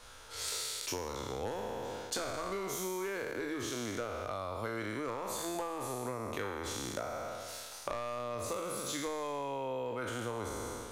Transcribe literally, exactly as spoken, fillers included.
좋아요. 자, 박명수의 라디오쇼입니다. 아, 화요일이고요. 생방송으로 함께하고 계십니다. 아, 서비스 직업에 종사하고 있습니다.